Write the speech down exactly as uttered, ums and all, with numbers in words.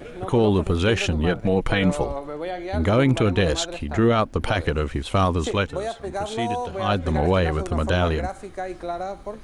Recall the possession yet more painful. And going to a desk, he drew out the packet of his father's letters and proceeded to hide them away with the medallion.